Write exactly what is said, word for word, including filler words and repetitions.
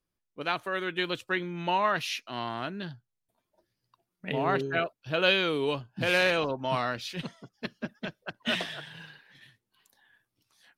Without further ado, let's bring Marsh on. Hey. Marsh, hello. Hello, Marsh.